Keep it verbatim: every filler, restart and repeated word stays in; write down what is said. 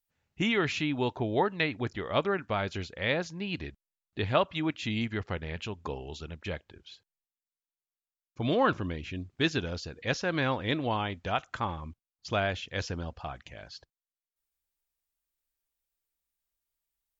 He or she will coordinate with your other advisors as needed to help you achieve your financial goals and objectives. For more information, visit us at smlny.com slash smlpodcast.